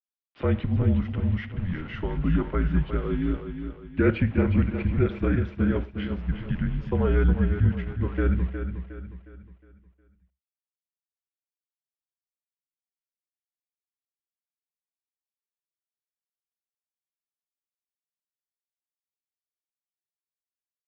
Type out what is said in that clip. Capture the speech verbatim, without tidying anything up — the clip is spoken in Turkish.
Sanki bunu oluşturmuş gibi ya. Şu anda yapay zekayı gerçekten böyle filmler sayesinde yapmışız gibi geliyor. İnsan hayal edebiliyor çünkü yok yani.